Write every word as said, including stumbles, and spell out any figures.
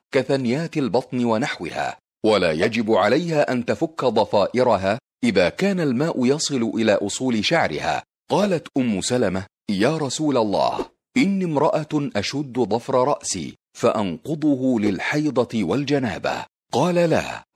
كثنيات البطن ونحوها، ولا يجب عليها أن تفك ضفائرها إذا كان الماء يصل إلى أصول شعرها. قالت أم سلمة: يا رسول الله، إني امرأة أشد ضفر رأسي فأنقضه للحيضة والجنابة. قال: لا،